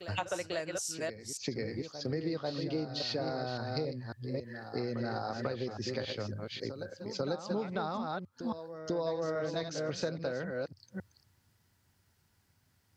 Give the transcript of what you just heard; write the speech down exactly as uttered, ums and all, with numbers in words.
Catholic lens. Sige, sige. So maybe you can engage uh, him in uh, private discussion. So let's move now to our next presenter.